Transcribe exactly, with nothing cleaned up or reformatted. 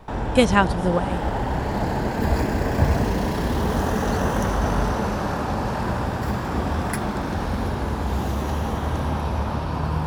Get out of the way.